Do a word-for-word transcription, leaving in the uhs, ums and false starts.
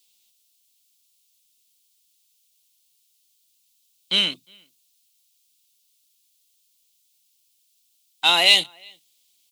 Hum. Ah, é?